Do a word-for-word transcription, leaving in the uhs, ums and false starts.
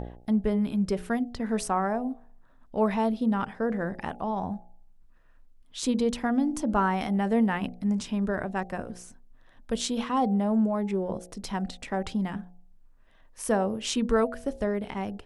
and been indifferent to her sorrow, or had he not heard her at all? She determined to buy another night in the Chamber of Echoes, but she had no more jewels to tempt Troutina. So she broke the third egg,